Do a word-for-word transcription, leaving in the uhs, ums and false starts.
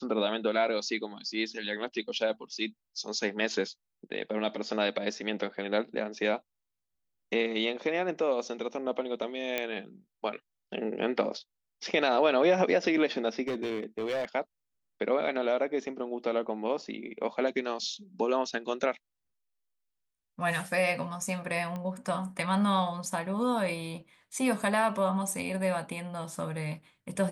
un tratamiento largo, sí, como decís, el diagnóstico ya de por sí son seis meses de- para una persona de padecimiento en general, de ansiedad. Eh, y en general en todos, en trastorno de pánico también, en- bueno, en, en todos. Así que nada, bueno, voy a, voy a seguir leyendo, así que te, te voy a dejar. Pero bueno, la verdad que siempre un gusto hablar con vos y ojalá que nos volvamos a encontrar. Bueno, Fede, como siempre, un gusto. Te mando un saludo y sí, ojalá podamos seguir debatiendo sobre estos